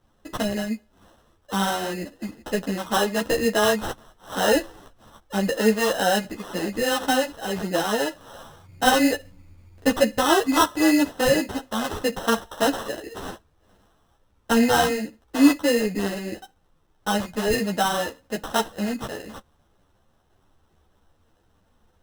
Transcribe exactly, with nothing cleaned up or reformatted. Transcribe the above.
colon, um, so can hug up at the dog's house, and over uh, the their house as well. Um, it's about not being afraid to ask the tough questions. And then including as good about the tough answers.